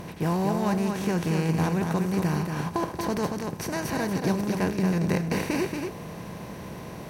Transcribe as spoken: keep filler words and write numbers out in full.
영원히 기억에 남을 겁니다. 어, 저도 친한 사람이 영미라고 있는데